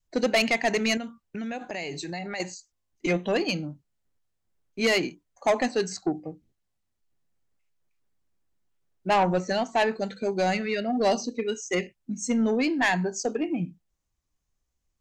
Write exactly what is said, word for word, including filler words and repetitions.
Tudo bem que a academia é no, no meu prédio, né? Mas eu tô indo. E aí? Qual que é a sua desculpa? Não, você não sabe quanto que eu ganho e eu não gosto que você insinue nada sobre mim.